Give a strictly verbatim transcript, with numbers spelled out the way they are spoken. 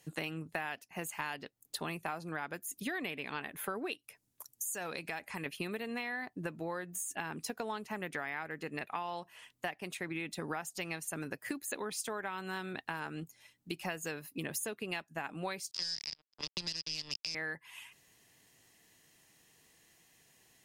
thing that has had twenty thousand rabbits urinating on it for a week. So it got kind of humid in there. The boards um, took a long time to dry out or didn't at all. That contributed to rusting of some of the coops that were stored on them um, because of, you know, soaking up that moisture and humidity in the air.